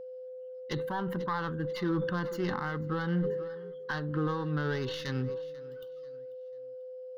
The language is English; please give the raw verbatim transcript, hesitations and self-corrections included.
It forms a part of the Tirupati urban agglomeration.